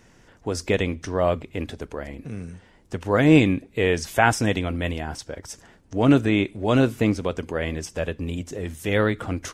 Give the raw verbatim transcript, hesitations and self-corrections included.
was getting drug into the brain. Mm. The brain is fascinating on many aspects. One of the one of the things about the brain is that it needs a very controlled